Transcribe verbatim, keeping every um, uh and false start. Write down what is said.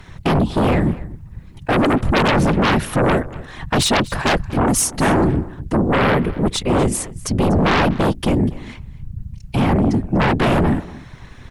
And here, over the portals of my fort, I shall cut in the stone the word which is to be my beacon and my banner.